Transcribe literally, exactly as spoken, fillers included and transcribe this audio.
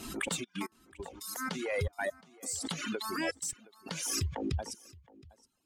to you, the A I, looking at as